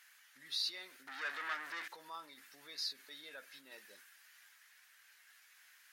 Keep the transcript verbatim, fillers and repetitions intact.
Lucien lui a demandé comment il pouvait se payer la pinède.